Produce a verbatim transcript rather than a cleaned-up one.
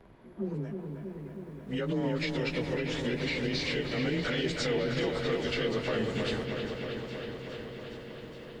Я думаю, учитывая, что в количестве две тысячи двести человек на рынке есть целый отдел, который отвечает за памятники.